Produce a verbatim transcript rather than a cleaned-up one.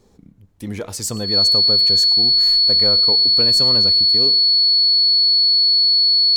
tím, že asi jsem nevyrástal úplně v Česku, tak jako úplně jsem ho nezachytil.